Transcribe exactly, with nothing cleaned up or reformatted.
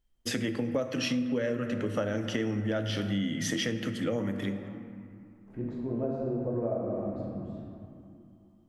che con quattro cinque euro ti puoi fare anche un viaggio di seicento chilometri. Flixbus, vai a parlare.